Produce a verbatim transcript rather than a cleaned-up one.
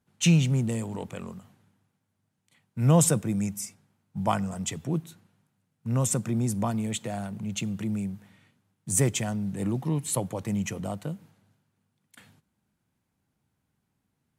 cinci mii de euro pe lună. Nu o să primiți bani la început, nu o să primiți banii ăștia nici în primii zece ani de lucru, sau poate niciodată.